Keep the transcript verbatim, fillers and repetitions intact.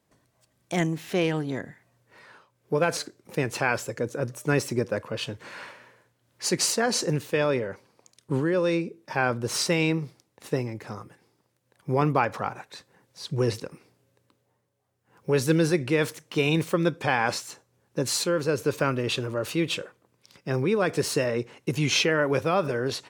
and failure? Well, that's fantastic. It's, it's nice to get that question. Success and failure really have the same thing in common. One byproduct. It's wisdom. Wisdom is a gift gained from the past that serves as the foundation of our future. And we like to say, if you share it with others,